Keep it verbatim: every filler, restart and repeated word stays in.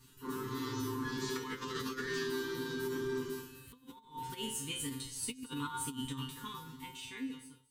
Please visit super marcy dot com and show yourself.